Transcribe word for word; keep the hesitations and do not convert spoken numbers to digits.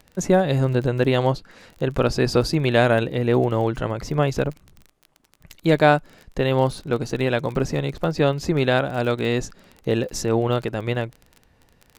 Es donde tendríamos el proceso similar al L uno Ultra Maximizer. Y acá tenemos lo que sería la compresión y expansión, similar a lo que es el C uno, que también